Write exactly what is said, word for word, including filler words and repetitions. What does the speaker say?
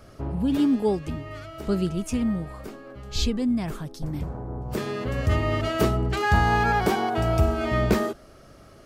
Уильям Голдинг, повелитель мух, Шебеннер Хакиме.